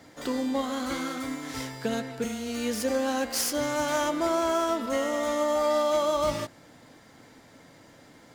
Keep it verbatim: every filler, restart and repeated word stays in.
Туман, как призрак самого